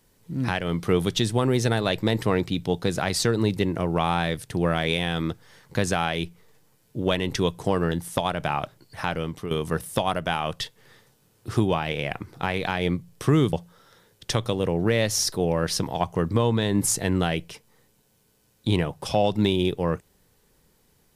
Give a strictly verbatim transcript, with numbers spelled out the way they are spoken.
mm. how to improve, which is one reason I like mentoring people, because I certainly didn't arrive to where I am because I went into a corner and thought about how to improve or thought about who I am. I, I improved, took a little risk or some awkward moments and like, you know, called me or